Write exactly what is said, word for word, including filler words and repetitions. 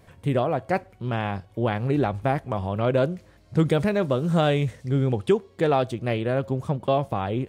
Thì đó là cách mà quản lý lạm phát mà họ nói đến. Thường cảm thấy nó vẫn hơi ngưng một chút. Cái logic này đó cũng không có phải